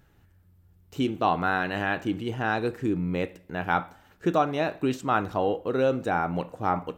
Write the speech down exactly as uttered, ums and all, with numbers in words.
ทีมต่อมานะฮะทีมที่ห้าก็คือเมทนะครับคือตอนนี้กริชมันเขาเริ่มจะหมดความอด